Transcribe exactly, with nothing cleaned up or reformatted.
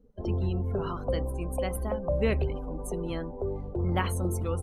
Strategien für Hochzeitsdienstleister wirklich funktionieren. Lass uns los.